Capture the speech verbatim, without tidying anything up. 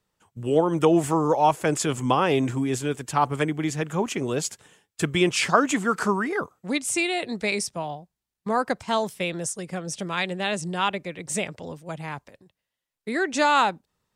warmed over offensive mind who isn't at the top of anybody's head coaching list to be in charge of your career. We'd seen it in baseball. Mark Appel famously comes to mind, and that is not a good example of what happened. Your job